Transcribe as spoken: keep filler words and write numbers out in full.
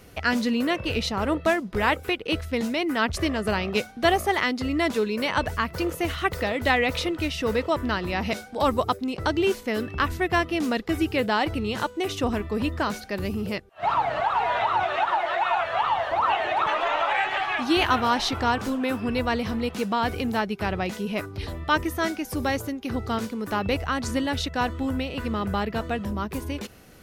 Angelina के इशारों पर ब्रैड पिट एक फिल्म में नाचते नजर आएंगे। दरअसल एंजेलिना जोली ने अब एक्टिंग से हटकर डायरेक्शन के शोबे को अपना लिया है और वो अपनी अगली फिल्म अफ्रीका के मरकजी किरदार के लिए अपने शोहर को ही कास्ट कर रही हैं। ये आवाज शिकारपुर में होने वाले हमले के बाद इमदादी कार्रवाई की है। पाकिस्तान के सूबा सिंध के हुकाम के मुताबिक आज जिला शिकारपुर में एक इमाम बारगाह पर धमाके से